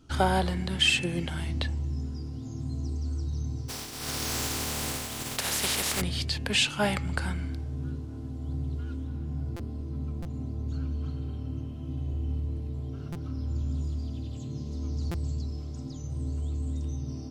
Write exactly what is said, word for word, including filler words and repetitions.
strahlende Schönheit, dass ich es nicht beschreiben kann.